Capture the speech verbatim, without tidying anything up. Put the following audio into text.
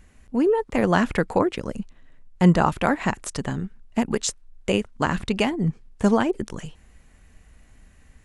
We met their laughter cordially, and doffed our hats to them, at which they laughed again, delightedly.